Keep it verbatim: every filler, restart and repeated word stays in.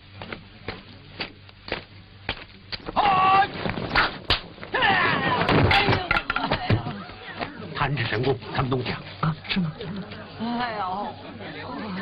弹指神功，他们弄奖啊？是吗？哎呦！